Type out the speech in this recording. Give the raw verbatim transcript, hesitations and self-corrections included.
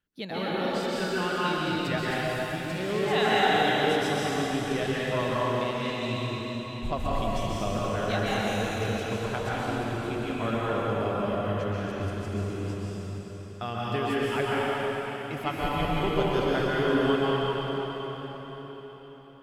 You know? Yeah, it's just there's not any depth details. Yeah. This is something we could get from any puff piece about American yes. or perhaps even a Wikipedia article about American business movies. Um, there's, I, if I'm picking up a book like this, I really want